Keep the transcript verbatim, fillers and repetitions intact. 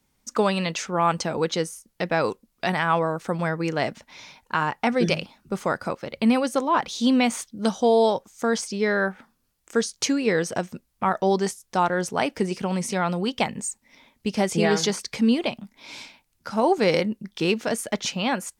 going into Toronto, which is about an hour from where we live, uh, every day before COVID. And it was a lot. He missed the whole first year, first two years of our oldest daughter's life because he could only see her on the weekends because he yeah. was just commuting. COVID gave us a chance